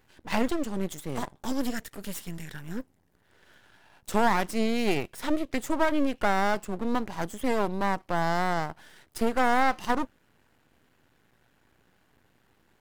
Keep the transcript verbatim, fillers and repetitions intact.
말 좀 전해주세요. 어, 어머니가 듣고 계시겠네 그러면? 저 아직 삼십 대 초반이니까 조금만 봐주세요 엄마 아빠. 제가 바로